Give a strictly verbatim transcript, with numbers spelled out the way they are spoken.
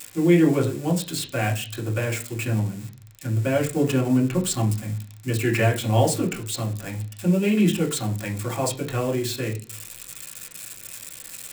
The waiter was at once dispatched to the bashful gentleman, and the bashful gentleman took something. Mister Jackson also took something, and the ladies took something for hospitality's sake.